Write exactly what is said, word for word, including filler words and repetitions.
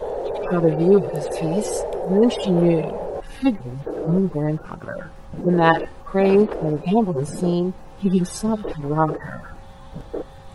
How the view of his face, and then she knew Figure her grandfather. When that prey or gamble was seen, he sobbed around her.